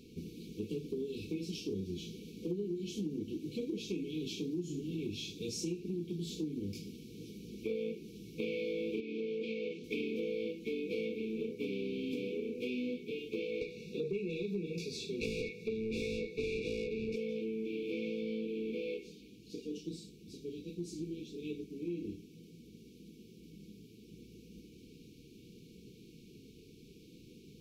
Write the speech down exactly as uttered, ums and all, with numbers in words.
tem essas coisas. Eu não gosto muito. O que eu gostei mais, que eu uso mais, é sempre no tubo streamer. É, é, é bem leve, né? Esse sistema. Você pode, você pode até conseguir mais leve com ele.